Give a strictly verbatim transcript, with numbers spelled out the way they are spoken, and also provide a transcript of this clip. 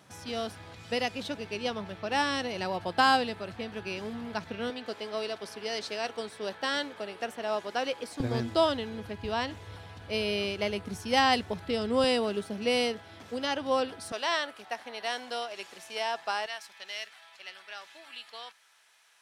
ver aquello que queríamos mejorar, el agua potable, por ejemplo, que un gastronómico tenga hoy la posibilidad de llegar con su stand, conectarse al agua potable, es un Tremendo. montón en un festival. Eh, la electricidad, el posteo nuevo, luces L E D, un árbol solar que está generando electricidad para sostener el alumbrado público.